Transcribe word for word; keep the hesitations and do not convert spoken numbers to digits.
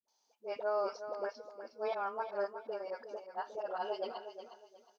pero después voy a llamar más rato que veo que se está cerrando ya.